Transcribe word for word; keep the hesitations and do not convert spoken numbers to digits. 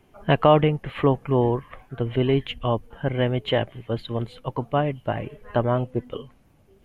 According to folklore, the village of Remechap was once occupied by Tamang people.